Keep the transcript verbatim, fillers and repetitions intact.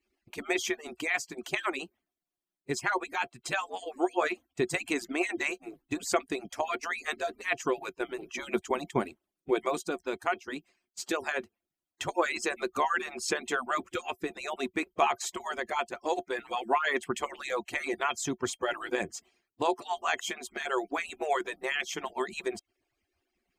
commission in Gaston County is how we got to tell old Roy to take his mandate and do something tawdry and unnatural with them in June of twenty twenty, when most of the country still had toys and the garden center roped off in the only big box store that got to open, while riots were totally okay and not super spreader events. Local elections matter way more than national or even